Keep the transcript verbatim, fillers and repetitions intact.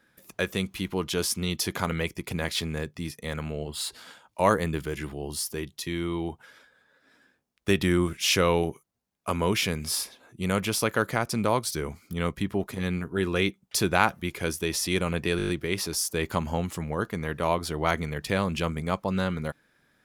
I think people just need to kind of make the connection that these animals are individuals. They do, they do show emotions, you know, just like our cats and dogs do. You know, people can relate to that because they see it on a daily basis. They come home from work and their dogs are wagging their tail and jumping up on them, and they're